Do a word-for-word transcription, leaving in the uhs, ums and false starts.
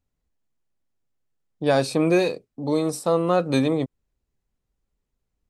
Ya şimdi bu insanlar dediğim gibi